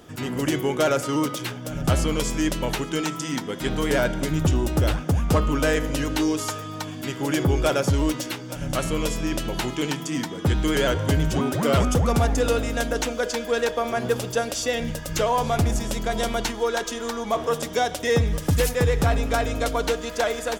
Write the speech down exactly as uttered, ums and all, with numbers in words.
Nikulimbongala suchi, I saw no sleep, my foot on the deep, I get to yard when you choke. What to life new goes? Nikulimbongala suchi, I saw no sleep, my foot on the deep, I get to yard when you choke. Uchuka matelo linanda chunga chingwele pa Mandefu Junction. Chawa mambizi zikanyama chivola chirulu ma proti garden. Tendere kalingalinga kwa George Chaisa